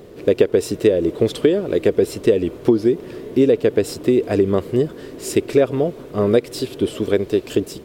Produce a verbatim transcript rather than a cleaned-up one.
La capacité à les construire, la capacité à les poser et la capacité à les maintenir, c'est clairement un actif de souveraineté critique